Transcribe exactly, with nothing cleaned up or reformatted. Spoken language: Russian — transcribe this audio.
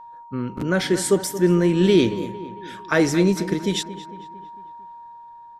нашей собственной лени. А, извините, критически...